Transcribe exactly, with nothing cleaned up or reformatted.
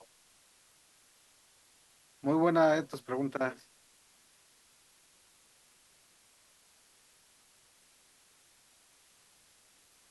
Muy buena eh, tus preguntas.